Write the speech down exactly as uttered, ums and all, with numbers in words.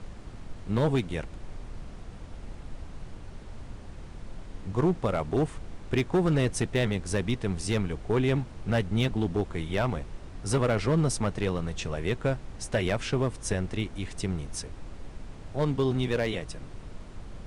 Новый герб. Группа рабов, прикованная цепями к забитым в землю кольям на дне глубокой ямы, завороженно смотрела на человека, стоявшего в центре их темницы. Он был невероятен.